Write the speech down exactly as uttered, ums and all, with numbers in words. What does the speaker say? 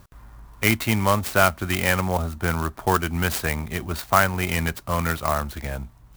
Eighteen months after the animal has been reported missing, it was finally in its owner's arms again.